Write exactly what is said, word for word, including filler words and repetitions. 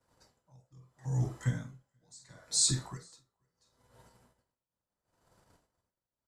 of the Pearl Pen was kept secret.